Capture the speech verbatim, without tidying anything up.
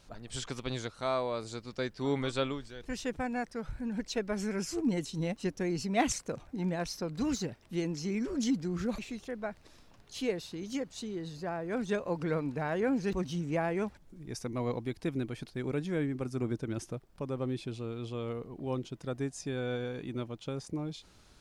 A nie przeszkadza pani, że hałas, że tutaj tłumy, że ludzie? Proszę pana, to no, trzeba zrozumieć, nie? Że to jest miasto i miasto duże, więc i ludzi dużo. Jeśli trzeba cieszyć, że przyjeżdżają, że oglądają, że podziwiają. Jestem mało obiektywny, bo się tutaj urodziłem i bardzo lubię to miasto. Podoba mi się, że, że łączy tradycję i nowoczesność.